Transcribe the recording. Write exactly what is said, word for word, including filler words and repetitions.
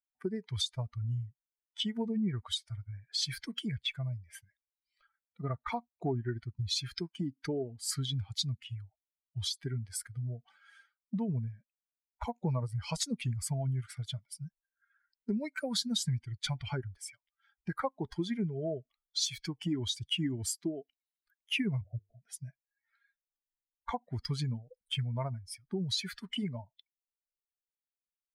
ップデートした後に、キーボード入力してたらね、シフトキーが効かないんですね。だから、カッコを入れるときにシフトキーと数字のはちのキーを押してるんですけども、どうもね、カッコならずにはちのキーがそのまま入力されちゃうんですね。で、もう一回押し出してみてるとちゃんと入るんですよ。で、カッコ閉じるのをシフトキーを押して Q を押すと、Q が残るんですね。カッコを閉じの記号にならないんですよ。どうもシフトキーが